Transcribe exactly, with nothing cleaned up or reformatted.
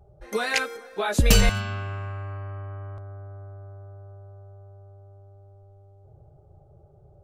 Well, watch me now.